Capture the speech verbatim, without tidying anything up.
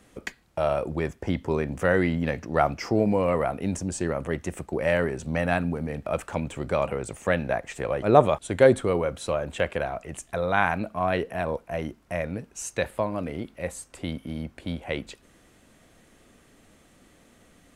uh, with people in very, you know, around trauma, around intimacy, around very difficult areas, men and women. I've come to regard her as a friend, actually. Like, I love her. So go to her website and check it out. It's Ilan, I L A N, Stephani, S T E P H